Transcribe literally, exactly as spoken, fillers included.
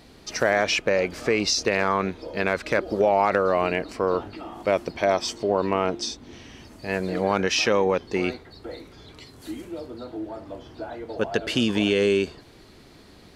Trash bag face down, and I've kept water on it for about the past four months. And I wanted to show what the what the P V A